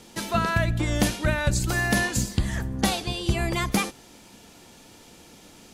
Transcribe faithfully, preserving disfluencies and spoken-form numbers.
If I get restless,